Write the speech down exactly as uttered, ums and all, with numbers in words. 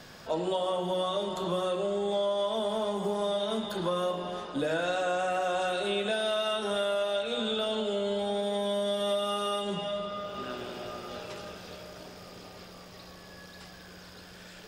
الله أكبر الله أكبر لا إله إلا الله